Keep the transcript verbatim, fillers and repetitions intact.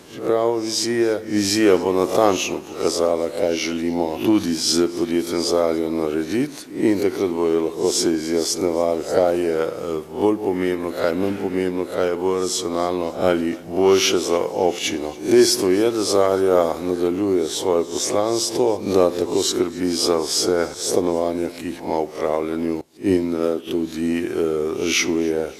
Prav vizija, vizija bo natančno pokazala, kaj želimo tudi z podjetjem Zalio narediti in takrat bojo lahko se izjasnevali, kaj je bolj pomembno, kaj je manj pomembno, kaj je bolj racionalno ali boljše za občino. Dejstvo je, da Zalio nadaljuje svoje poslanstvo, da tako skrbi za vse stanovanja, ki jih ima v upravljanju in tudi rešuje